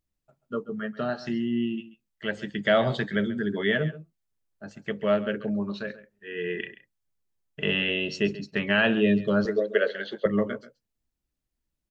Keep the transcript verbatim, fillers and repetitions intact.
documentos así clasificados o secretos del gobierno, así que puedas ver como, no sé, eh, eh, si existen aliens, cosas de conspiraciones súper locas.